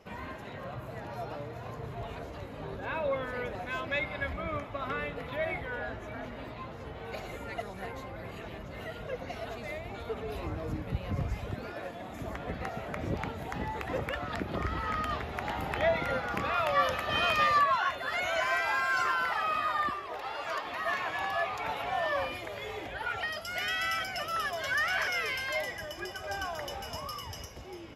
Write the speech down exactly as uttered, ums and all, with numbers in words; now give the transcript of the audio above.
Bauer now making a move behind Jaeger. Jaeger, Bauer,